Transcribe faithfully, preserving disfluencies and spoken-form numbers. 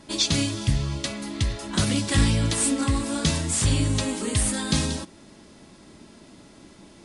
Мечты обретают снова силу высот.